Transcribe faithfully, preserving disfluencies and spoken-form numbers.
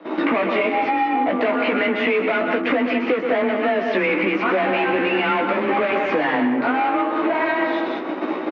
Project, a documentary about the twenty-fifth anniversary of his Grammy-winning album Graceland.